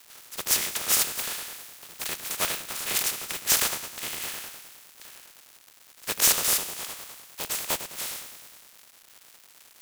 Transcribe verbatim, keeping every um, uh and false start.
Fenster so aufbauen.